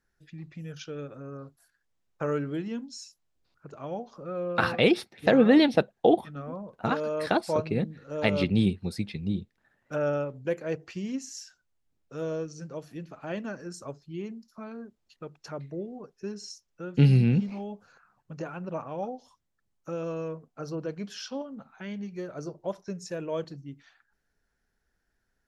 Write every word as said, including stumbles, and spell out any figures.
philippinische äh, Pharrell Williams hat auch. Äh, Ach, echt? Pharrell ja, Williams hat auch? Genau. Ach, krass, äh, von, okay. Ein äh, Genie, Musikgenie. Äh, Black Eyed Peas äh, sind auf jeden Fall, einer ist auf jeden Fall, ich glaube, Tabo ist äh, Filipino mhm. und der andere auch. Äh, also da gibt es schon einige, also oft sind es ja Leute, die